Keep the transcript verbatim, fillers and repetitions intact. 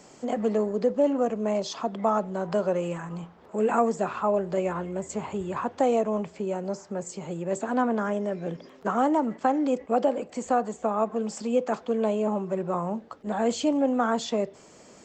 نقبل ودبل ورماش حد بعضنا دغري يعني، والأوزع حول ضياع المسيحية حتى يرون فيها نص مسيحية. بس أنا من عين نبل العالم فلت، وضع الاقتصادي صعب، والمصرية تاخدوا لنا إياهم بالبنك، عايشين من معاشات.